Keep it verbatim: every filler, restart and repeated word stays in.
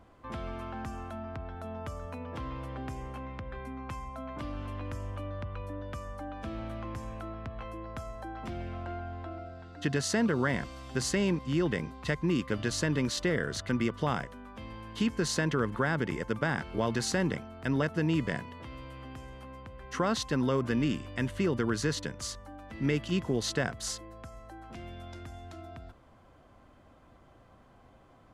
To descend a ramp, the same yielding technique of descending stairs can be applied. Keep the center of gravity at the back while descending, and let the knee bend. Trust and load the knee, and feel the resistance. Make equal steps.